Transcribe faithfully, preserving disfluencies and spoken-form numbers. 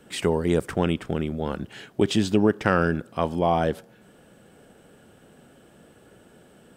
story of twenty twenty-one, which is the return of live